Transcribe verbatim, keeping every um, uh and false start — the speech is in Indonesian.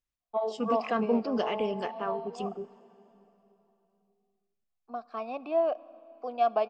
Sudut kampung tuh nggak ada yang nggak tahu kucingku. Makanya dia punya banyak